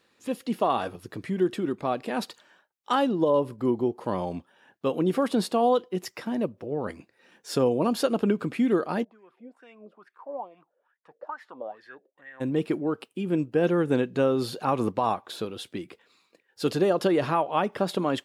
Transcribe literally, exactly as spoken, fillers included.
fifty-five of the Computer Tutor Podcast. I love Google Chrome, but when you first install it, it's kind of boring. So when I'm setting up a new computer, I do a few things with Chrome to customize it and make it work even better than it does out of the box, so to speak. So today I'll tell you how I customize